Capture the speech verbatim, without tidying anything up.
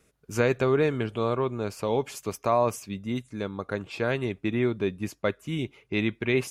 За это время международное сообщество стало свидетелем окончания периода деспотии и репрессий